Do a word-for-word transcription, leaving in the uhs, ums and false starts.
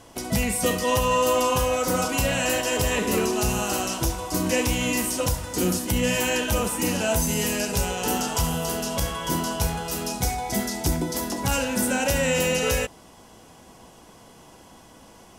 Mi socorro viene de Jehová, que hizo los cielos y la tierra. Alzaré